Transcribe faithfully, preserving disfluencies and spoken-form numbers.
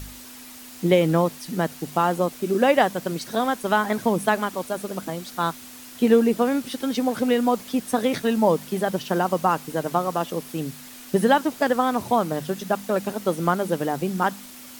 ליהנות מהתקופה הזאת, כאילו לא יודעת, אתה משתחרר מהצבא, אין לך מושג מה אתה רוצה לעשות עם החיים שלך, כאילו לפעמים פשוט אנשים הולכים ללמוד כי צריך ללמוד, כי זה השלב הבא, כי זה הדבר הבא שעושים, וזה לאו דווקא הדבר הנכון, ואני חושבת שדווקא לקחת את הזמן הזה ולהבין מה,